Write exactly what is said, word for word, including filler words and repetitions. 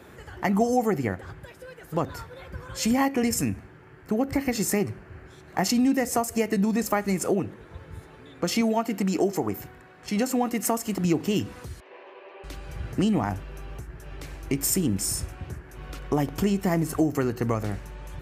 and go over there. But she had to listen to what Kakashi said, as she knew that Sasuke had to do this fight on his own. But she wanted to be over with. She just wanted Sasuke to be okay. Meanwhile, it seems like playtime is over, little brother.